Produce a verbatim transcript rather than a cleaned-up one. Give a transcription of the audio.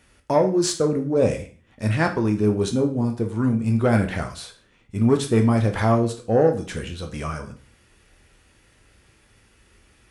All was stowed away, and happily there was no want of room in Granite House, in which they might have housed all the treasures of the island.